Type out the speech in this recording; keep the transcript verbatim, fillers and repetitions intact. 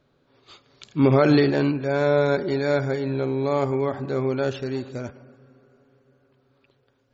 مهللا لا إله إلا الله وحده لا شريك له